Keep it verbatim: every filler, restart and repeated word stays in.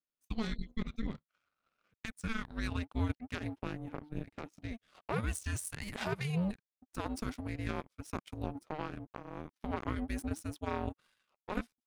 So what are you gonna do it? It's a really good game plan you have there, Cassidy. I was just having done social media for such a long time uh, for my own business as well. I've